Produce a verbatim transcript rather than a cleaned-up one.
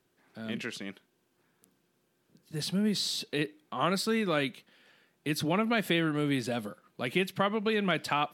Um, Interesting. This movie's it honestly like it's one of my favorite movies ever. Like it's probably in my top